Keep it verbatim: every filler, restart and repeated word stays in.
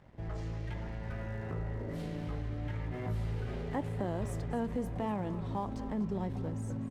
At first, Earth is barren, hot, and lifeless.